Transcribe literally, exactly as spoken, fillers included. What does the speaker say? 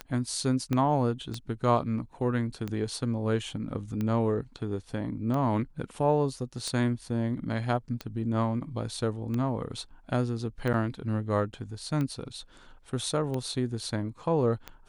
And since knowledge is begotten according to the assimilation of the knower to the thing known, it follows that the same thing may happen to be known by several knowers, as is apparent in regard to the senses. For several see the same color,